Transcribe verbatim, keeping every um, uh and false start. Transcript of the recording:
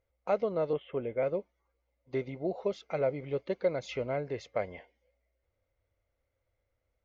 Ha donado su legado de dibujos a la Biblioteca Nacional de España.